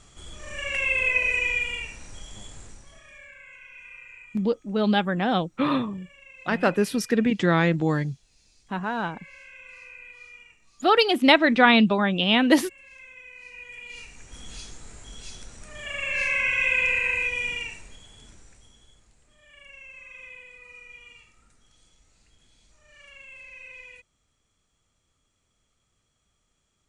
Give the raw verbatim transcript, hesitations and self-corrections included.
We'll never know. I thought this was going to be dry and boring. Haha. Voting is never dry and boring, Anne. This is...